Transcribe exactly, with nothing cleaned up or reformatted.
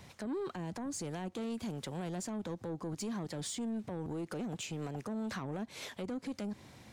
咁誒、呃、當時咧，基廷總理咧收到報告之後，就宣布會舉行全民公投咧，嚟到決定